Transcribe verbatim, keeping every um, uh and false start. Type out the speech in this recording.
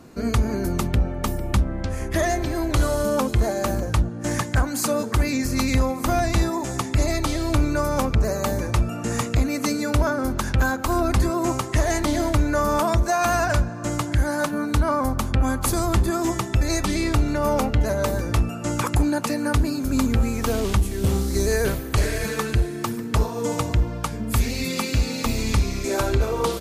Mm. And you know that I'm so crazy over you. And you know that anything you want, I could do. And you know that I don't know what to do. Baby, you know that hakuna tena mimi without you, yeah.